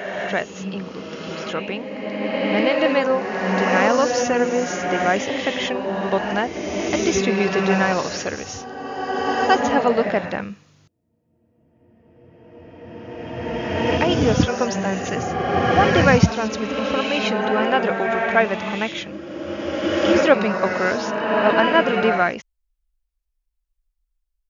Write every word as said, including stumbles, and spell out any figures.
Threats include eavesdropping, man-in-the-middle, denial of service, device infection, botnet, and distributed denial of service. Let's have a look at them. Ideal circumstances. One device transmits information to another over private connection. Eavesdropping occurs while another device